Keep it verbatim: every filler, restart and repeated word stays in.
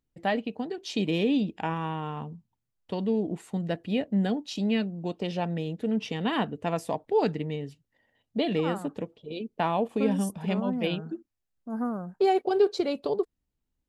Detalhe que quando eu tirei a todo o fundo da pia, não tinha gotejamento, não tinha nada, tava só podre mesmo. Beleza, Ah, troquei e tal, fui coisa arran- estranha. removendo. Aham. E aí, quando eu tirei todo